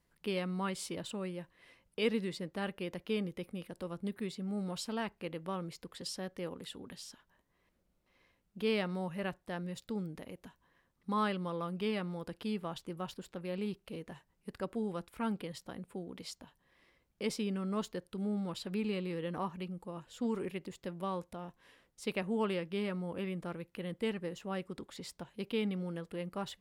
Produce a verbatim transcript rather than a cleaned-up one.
G M-maissi ja soija. Erityisen tärkeitä geenitekniikat ovat nykyisin muun muassa lääkkeiden valmistuksessa ja teollisuudessa. G M O herättää myös tunteita. Maailmalla on G M O:ta kiivaasti vastustavia liikkeitä, jotka puhuvat Frankenstein-foodista. Esiin on nostettu muun muassa viljelijöiden ahdinkoa, suuryritysten valtaa sekä huolia G M O-elintarvikkeiden terveysvaikutuksista ja geenimuunneltujen kasvien